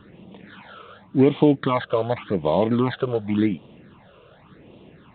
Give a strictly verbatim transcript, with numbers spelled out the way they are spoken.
Oorvol klaskamer, verwaarloosde mobiele